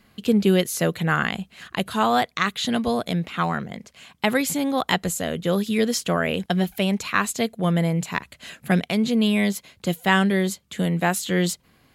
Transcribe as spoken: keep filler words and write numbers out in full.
You can do it, so can I. I call it actionable empowerment. Every single episode, you'll hear the story of a fantastic woman in tech, from engineers to founders to investors.